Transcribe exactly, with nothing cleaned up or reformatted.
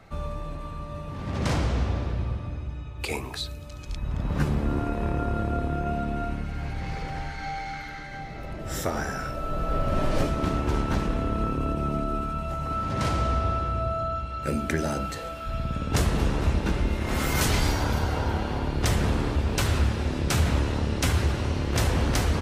Kings. Fire. And blood.